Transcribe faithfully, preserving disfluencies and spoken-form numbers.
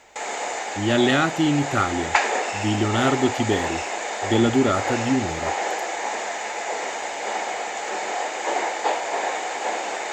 Gli alleati in Italia di Leonardo Tiberi, della durata di un'ora.